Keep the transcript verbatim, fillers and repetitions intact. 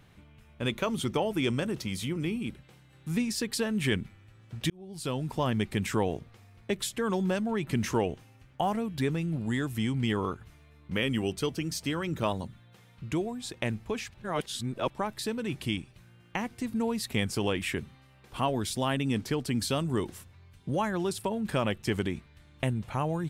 And it comes with all the amenities you need. V six engine, dual zone climate control, external memory control, auto dimming rear view mirror, manual tilting steering column, doors and push a proximity key, active noise cancellation, power sliding and tilting sunroof, wireless phone connectivity, and power